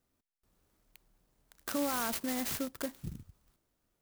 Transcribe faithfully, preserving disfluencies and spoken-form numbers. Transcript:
Классная шутка.